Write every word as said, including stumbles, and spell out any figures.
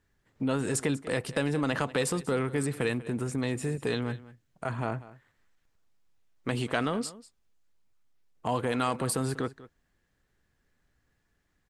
No, es que el- aquí también se maneja pesos, pero creo que es diferente. Entonces me dices si te el ma- Ajá. ¿Mexicanos? Ok, no, pues entonces creo.